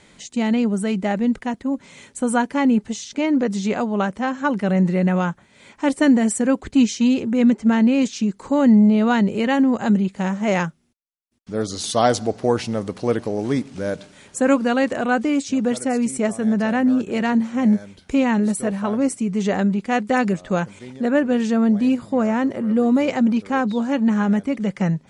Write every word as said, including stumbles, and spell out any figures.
شتیانەی وزەی دابین بکات و سەزاکانی پشتگەن بە دژی ئەو وڵاتە هەڵگەڕێندرێنەوە. هەرچەندە سەرۆکوتیشی بێمتمانەیەکی کۆن نێوان ئێران و ئەمریکا هەیە. There's a sizable portion of the political elite that سەرۆک دەڵێت ڕادەیەکی بەرچاوی سیاسەتمەدارانی ئێران هەن پێیان لەسەر هەڵوێستی دژە ئەمریکا داگرتووە، لەبەر بەرژەوەندی خۆیان لۆمەی ئەمریکا بۆ هەر نەهامەتێک دەکەن.